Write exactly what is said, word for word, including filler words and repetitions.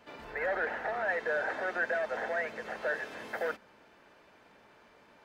The other side, uh, further down the flank, it started toward